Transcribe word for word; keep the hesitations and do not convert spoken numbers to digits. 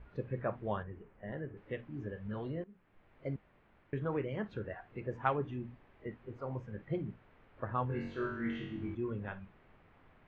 to pick up one? Is it ten? Is it fifty? Is it a million? And there's no way to answer that, because how would you, it, it's almost an opinion for how many surgeries should you be doing on